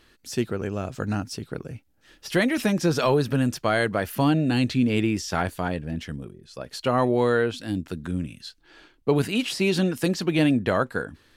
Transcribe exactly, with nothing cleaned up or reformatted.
secretly love, or not secretly. Stranger Things has always been inspired by fun nineteen eighties sci-fi adventure movies like Star Wars and The Goonies. But with each season, things have been getting darker.